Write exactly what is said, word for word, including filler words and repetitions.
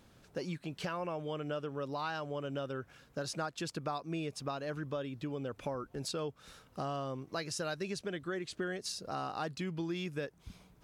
that you can count on one another, rely on one another, that it's not just about me, it's about everybody doing their part. And so, um, like I said, I think it's been a great experience. Uh, I do believe that